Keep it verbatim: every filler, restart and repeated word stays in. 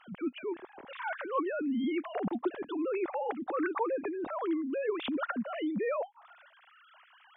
그렇죠. 그러면 이 호북 활동의 호흡권을 거래되는 상황이 매우 심각한 사이인데요.